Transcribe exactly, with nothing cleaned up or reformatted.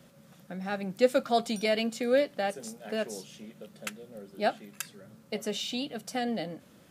I'm having difficulty getting to it. That's, it's an actual that's, sheet of tendon, or is it yep. sheets around? It's a sheet of tendon.